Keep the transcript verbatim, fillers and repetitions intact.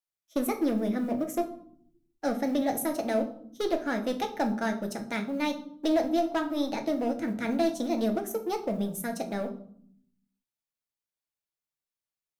khiến rất nhiều người hâm mộ bức xúc. Ở phần bình luận sau trận đấu, khi được hỏi về cách cầm còi của trọng tài hôm nay, bình luận viên Quang Huy đã tuyên bố thẳng thắn đây chính là điều bức xúc nhất của mình sau trận đấu.